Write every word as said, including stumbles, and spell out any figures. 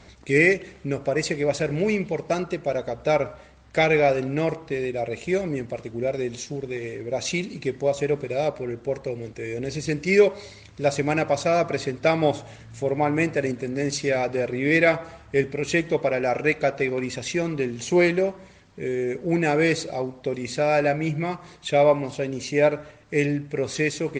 que nos parece que va a ser muy importante para captar carga del norte de la región y en particular del sur de Brasil y que pueda ser operada por el puerto de Montevideo. En ese sentido, la semana pasada presentamos formalmente a la Intendencia de Rivera el proyecto para la recategorización del suelo. Eh, una vez autorizada la misma, ya vamos a iniciar el proceso que